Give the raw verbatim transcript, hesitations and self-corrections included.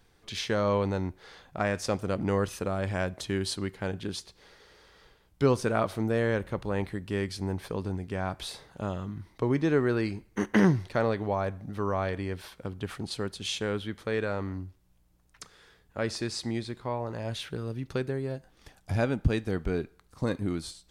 to show, and then I had something up north that I had too, so we kind of just built it out from there. Had a couple anchor gigs and then filled in the gaps. Um, but we did a really kind of like wide variety of, of different sorts of shows. We played um, ISIS Music Hall in Asheville. Have you played there yet? I haven't played there, but Clint, who was